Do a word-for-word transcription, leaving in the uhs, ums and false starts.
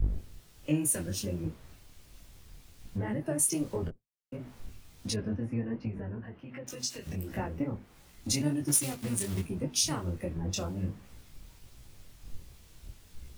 ਸਮਝेंगे manifesting उदों ਜਦੋਂ ਤੁਸੀਂ ਉਹਨਾਂ ਚੀਜ਼ਾਂ ਨੂੰ ਹਕੀਕਤ ਵਿੱਚ ਤਬਦੀਲ ਕਰਦੇ ਹੋ ਜਿਨ੍ਹਾਂ ਨੂੰ ਤੁਸੀਂ ਆਪਣੀ ਜ਼ਿੰਦਗੀ ਵਿੱਚ ਸ਼ਾਮਲ ਕਰਨਾ ਚਾਹੁੰਦੇ ਹੋ।